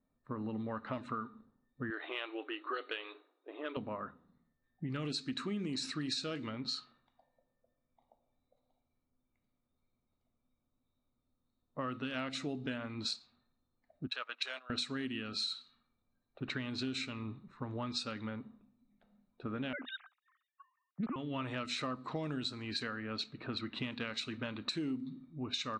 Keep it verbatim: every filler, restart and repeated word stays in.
for a little more comfort where your hand will be gripping the handlebar. You notice between these three segments are the actual bends which have a generous radius to transition from one segment to the next. You don't want to have sharp corners in these areas because we can't actually bend a tube with sharp